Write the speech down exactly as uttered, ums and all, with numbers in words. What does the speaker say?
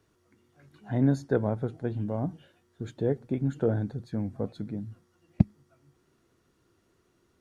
Eines der Wahlversprechen war, verstärkt gegen Steuerhinterziehung vorzugehen.